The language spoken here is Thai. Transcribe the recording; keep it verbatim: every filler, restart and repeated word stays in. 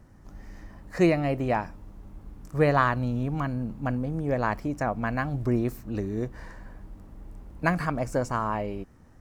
คือยังไงดีอะเวลานี้มันมันไม่มีเวลาที่จะมานั่งบรีฟหรือนั่งทำเอ็กซ์เซอร์ไซส์